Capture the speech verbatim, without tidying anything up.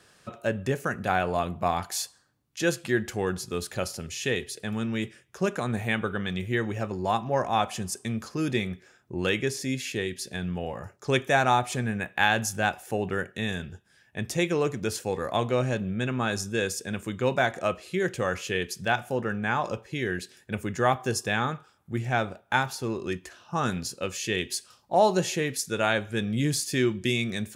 a different dialog box just geared towards those custom shapes. And when we click on the hamburger menu here, we have a lot more options, including legacy shapes and more. Click that option and it adds that folder in. And take a look at this folder. I'll go ahead and minimize this. And if we go back up here to our shapes, that folder now appears. And if we drop this down, we have absolutely tons of shapes. All the shapes that I've been used to being in